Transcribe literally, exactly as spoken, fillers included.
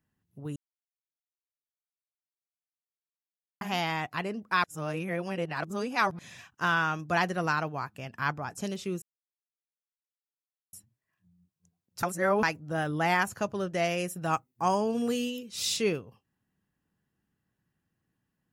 we had, I didn't, I so here it went in, not absolutely how, um, but I did a lot of walking. I brought tennis shoes. Like the last couple of days, the only shoe